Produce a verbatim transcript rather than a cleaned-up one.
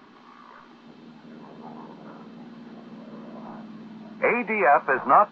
A D F is not